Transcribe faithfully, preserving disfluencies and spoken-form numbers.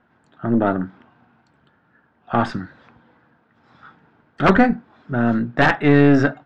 on the bottom. Awesome. Okay, um, that is